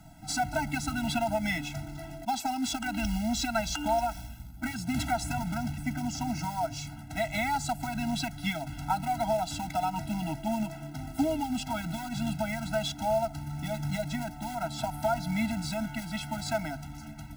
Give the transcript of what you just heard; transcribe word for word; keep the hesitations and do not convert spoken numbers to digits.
Se atranque essa denúncia novamente. Nós falamos sobre a denúncia na escola Presidente Castelo Branco, que fica no São Jorge. É, essa foi a denúncia aqui, ó. A droga rola solta lá no turno noturno, fumam nos corredores e nos banheiros da escola e a, e a diretora só faz mídia dizendo que existe policiamento.